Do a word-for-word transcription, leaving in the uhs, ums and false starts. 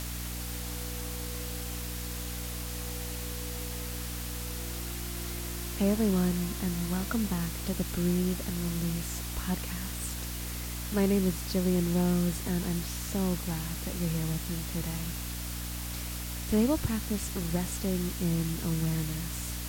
Hey everyone, and welcome back to the Breathe and Release podcast. My name is Jillian Rose, and I'm so glad that you're here with me today. Today we'll practice resting in awareness.